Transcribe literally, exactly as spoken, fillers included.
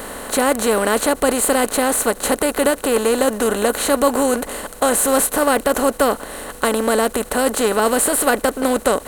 च्या जेवणाच्या परिसराच्या स्वच्छतेकडं केलेलं दुर्लक्ष बघून अस्वस्थ वाटत होतं आणि मला तिथं जेवावंसंच वाटत नव्हतं.